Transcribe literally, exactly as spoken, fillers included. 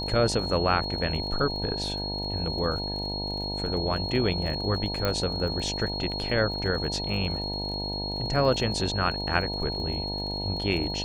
because of the lack of any purpose in the work for the one doing it, or because of the restricted character of its aim, intelligence is not adequately engaged